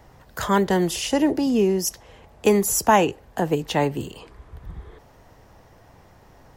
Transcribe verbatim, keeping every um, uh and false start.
Condoms shouldn't be used in spite of H I V.